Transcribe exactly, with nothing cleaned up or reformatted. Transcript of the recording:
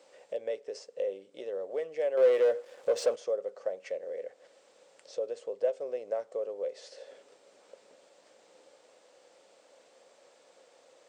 and make this a either a wind generator or some sort of a crank generator. So this will definitely not go to waste.